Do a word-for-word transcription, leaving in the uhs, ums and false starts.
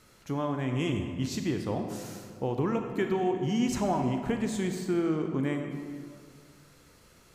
중앙은행이 이씨비에서 어, 놀랍게도 이 상황이 크레딧 스위스 은행